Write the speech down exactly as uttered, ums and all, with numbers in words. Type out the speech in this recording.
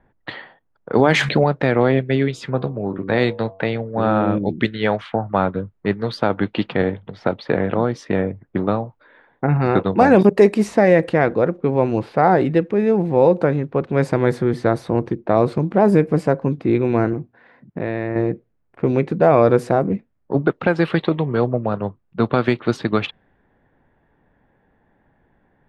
Eu acho que um anti-herói é meio em cima do muro, né? Ele não tem uma Hum, opinião formada. Ele não sabe o que quer, não sabe se é herói, se é vilão e aham. tudo Mano, eu mais. vou ter que sair aqui agora porque eu vou almoçar e depois eu volto. A gente pode conversar mais sobre esse assunto e tal. Foi um prazer conversar contigo, mano. É, foi muito da hora, sabe? O be- prazer foi todo meu, meu mano. Deu pra ver que você gosta